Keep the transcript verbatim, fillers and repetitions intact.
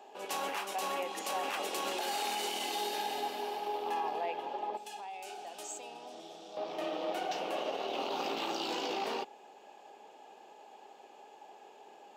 kami excited. Uh, like fire dancing.